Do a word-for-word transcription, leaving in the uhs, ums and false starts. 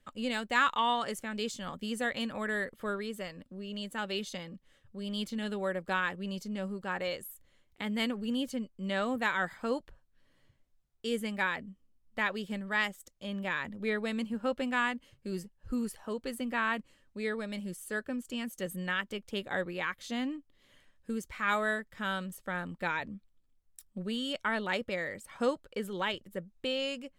You know, that all is foundational. These are in order for a reason. We need salvation. We need to know the word of God. We need to know who God is. And then we need to know that our hope is in God, that we can rest in God. We are women who hope in God, whose whose hope is in God. We are women whose circumstance does not dictate our reaction, whose power comes from God. We are light bearers. Hope is light. It's a big